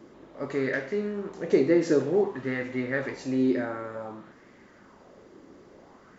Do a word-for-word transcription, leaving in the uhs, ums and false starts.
Okay, I think okay there is a road there they have actually um